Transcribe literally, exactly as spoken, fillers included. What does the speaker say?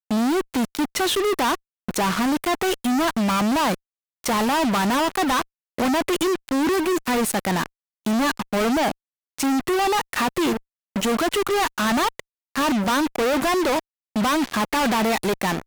ᱱᱤᱭᱟᱹ ᱛᱤᱠᱤᱪᱪᱷᱟ ᱥᱩᱵᱤᱫᱷᱟ ᱡᱟᱦᱟᱸ ᱞᱮᱠᱟᱛᱮ ᱤᱧᱟᱹᱜ ᱢᱟᱢᱞᱟᱭ ᱪᱟᱞᱟᱣ ᱵᱟᱱᱟᱣ ᱟᱠᱟᱫᱟ ᱚᱱᱟᱛᱮ ᱤᱧ ᱯᱩᱨᱟᱹᱜᱤᱧ ᱟᱹᱲᱤᱥ ᱟᱠᱟᱱᱟ᱾ ᱤᱧᱟᱹᱜ ᱦᱚᱲᱢᱚ ᱪᱤᱱᱛᱟᱹᱣᱟᱱᱟᱜ ᱠᱷᱟᱹᱛᱤᱨ ᱡᱳᱜᱟᱡᱳᱜ ᱨᱮᱭᱟᱜ ᱟᱱᱟᱴ ᱟᱨ ᱵᱟᱝ ᱠᱚᱭᱚᱜᱟᱱ ᱫᱚ ᱵᱟᱝ ᱦᱟᱛᱟᱣ ᱫᱟᱲᱮᱭᱟᱜ ᱞᱮᱠᱟᱱ᱾